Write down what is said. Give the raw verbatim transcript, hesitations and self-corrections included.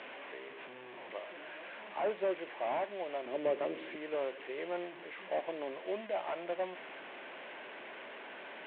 oder all solche Fragen. Und dann haben wir ganz viele Themen besprochen und unter anderem